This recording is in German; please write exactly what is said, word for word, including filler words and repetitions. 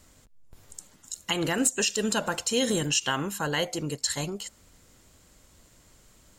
Ein ganz bestimmter Bakterienstamm verleiht dem Getränk